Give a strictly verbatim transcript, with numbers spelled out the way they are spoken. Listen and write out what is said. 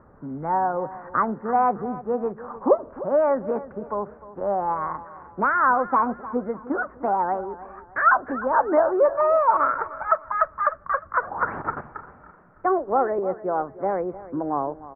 No, I'm glad he did it. Who cares if people stare? Now, thanks to the Tooth Fairy, I'll be a millionaire. Don't worry if you're very small.